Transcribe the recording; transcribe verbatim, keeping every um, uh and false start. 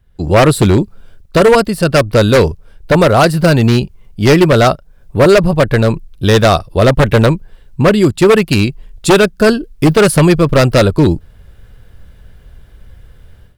వారసులు తరువాతి శతాబ్దాల్లో తమ రాజధానిని ఎళిమల, వల్లభపట్టణం లేదా వలపట్టణం మరియు చివరికి చిరక్కల్, ఇతర సమీప ప్రాంతాలకు.